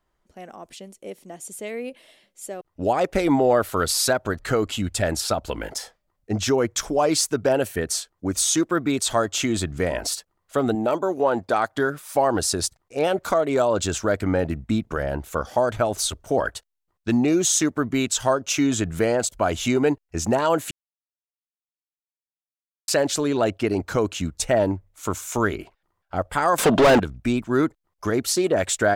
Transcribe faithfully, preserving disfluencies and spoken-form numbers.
plan options if necessary. So why pay more for a separate C O Q ten supplement? Enjoy twice the benefits with SuperBeets Heart Chews Advanced from the number one doctor, pharmacist, and cardiologist recommended beet brand for heart health support. The new SuperBeets Heart Chews Advanced by Human is now infused, essentially like getting C O Q ten for free. Our powerful blend of beetroot, grapeseed extract,